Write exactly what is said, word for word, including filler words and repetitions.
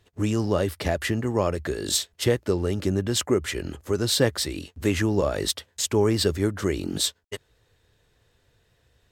Real-life captioned eroticas. Check the link in the description for the sexy, visualized stories of your dreams.